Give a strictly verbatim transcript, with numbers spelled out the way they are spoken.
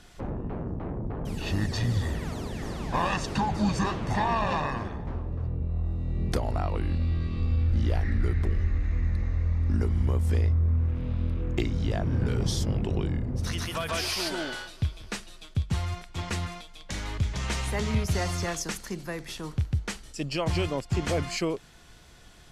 J'ai dit, est-ce que vous êtes prêts? Dans la rue, il y a le bon, le mauvais, et il y a le son de rue. Street Drive Show. Salut, c'est Assia sur Street Vibe Show. C'est Giorgio dans Street Vibe Show.